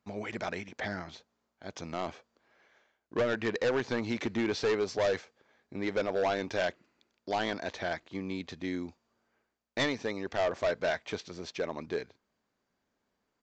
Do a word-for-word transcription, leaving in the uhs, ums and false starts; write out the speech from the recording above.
I'm gonna weigh about eighty pounds. That's enough. Runner did everything he could do to save his life. In the event of a lion attack, lion attack, you need to do anything in your power to fight back, just as this gentleman did.